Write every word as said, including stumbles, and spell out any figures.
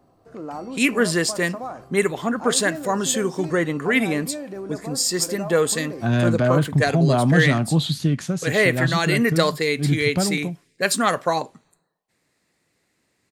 Heat resistant, made of one hundred percent pharmaceutical grade ingredients with consistent dosing euh, for the bah perfect ouais, edible bah, experience. Moi, ça, but hey, if you're not into Delta eight T H C, that's not a problem.